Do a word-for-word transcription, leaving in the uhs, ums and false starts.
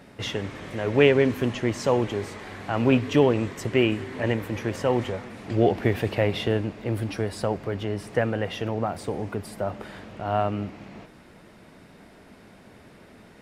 You know, we're infantry soldiers and we joined to be an infantry soldier. Water purification, infantry assault bridges, demolition, all that sort of good stuff. Um,